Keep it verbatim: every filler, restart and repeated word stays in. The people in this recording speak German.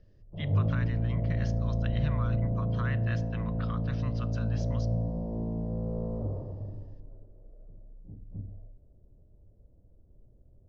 Die Partei Die Linke ist aus der ehemaligen Partei des demokratischen Sozialismus